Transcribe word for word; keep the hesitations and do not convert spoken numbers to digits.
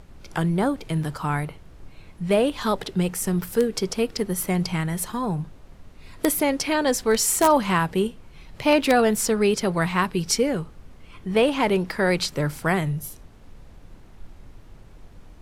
a note in the card. They helped make some food to take to the Santanas' home. The Santanas were so happy. Pedro and Sarita were happy too. They had encouraged their friends.